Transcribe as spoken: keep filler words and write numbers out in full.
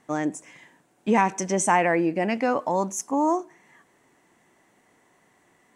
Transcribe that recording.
You have to decide, are you going to go old school